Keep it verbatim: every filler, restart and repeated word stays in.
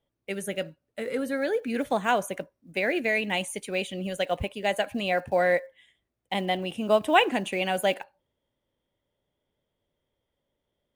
it was like a, it was a really beautiful house, like a very, very nice situation. He was like, I'll pick you guys up from the airport and then we can go up to wine country. And I was like,